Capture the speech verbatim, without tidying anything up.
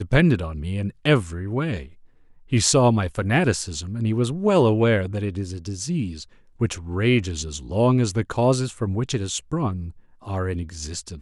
depended on me in every way. He saw my fanaticism, and he was well aware that it is a disease which rages as long as the causes from which it has sprung are in existence.